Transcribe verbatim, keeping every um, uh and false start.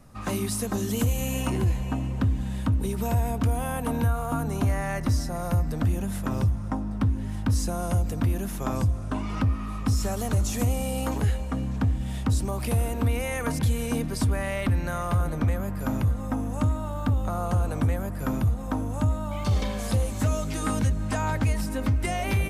I used to believe we were burning on the edge of something beautiful, something beautiful. Selling a dream, smoking mirrors keep us waiting on a miracle, on a miracle. They go through the darkest of days.